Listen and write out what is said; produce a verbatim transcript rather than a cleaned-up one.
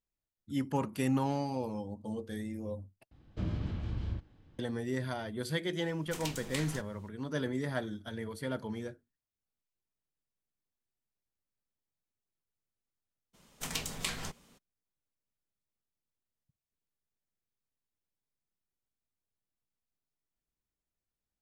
¿Y por qué no, como te digo, te le mides a... Yo sé que tiene mucha competencia, pero ¿por qué no te le mides al, al negocio de la comida?